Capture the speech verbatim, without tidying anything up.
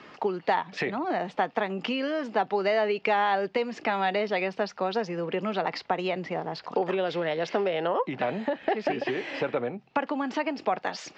d'escoltar, sí. no? D'estar tranquils, de poder dedicar el temps que mereix a aquestes coses i d'obrir-nos a l'experiència de l'escolta. Obrir les orelles també, no? I tant, sí, sí, sí, certament. Per començar, què ens portes?